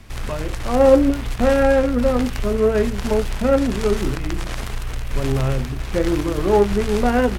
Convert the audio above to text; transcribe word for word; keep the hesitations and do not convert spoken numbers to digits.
My honest parents and raised most tenderly. When I became a roving lad,